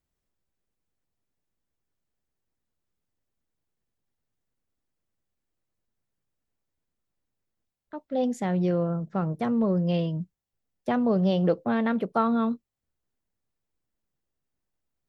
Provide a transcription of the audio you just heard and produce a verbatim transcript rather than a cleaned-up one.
Ốc len xào dừa phần trăm mười ngàn. Trăm mười ngàn được uh, năm mươi con không?